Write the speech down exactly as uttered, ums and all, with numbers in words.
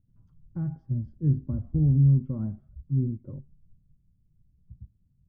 Access is by four-wheel drive vehicle.